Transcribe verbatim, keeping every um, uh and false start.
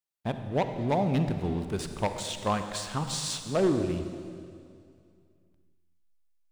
At what long intervals this clock strikes, how slowly!